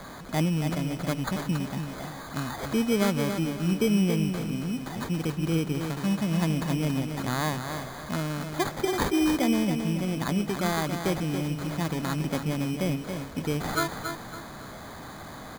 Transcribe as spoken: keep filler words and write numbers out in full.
라는 문장을 들어볼 것입니다. 시즈와 머지 이백 년 전 자신들의 미래에 대해서 상상을 하는 장면이었으나 파스티오시라는 굉장히 난이도가 느껴지는 기사로 마무리가 되었는데 이제